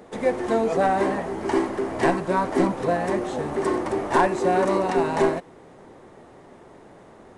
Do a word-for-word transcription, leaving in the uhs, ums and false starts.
Get those eyes and the dark complexion, I just had a lie.